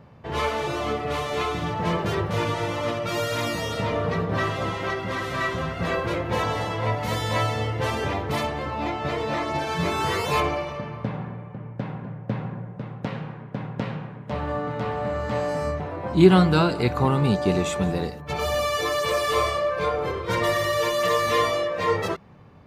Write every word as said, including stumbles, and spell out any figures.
İran'da ekonomi gelişmeleri.